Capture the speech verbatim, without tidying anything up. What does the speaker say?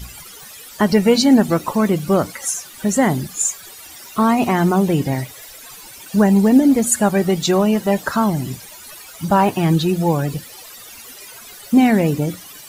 A division of Recorded Books presents I Am a Leader, When Women Discover the Joy of Their Calling by Angie Ward. Narrated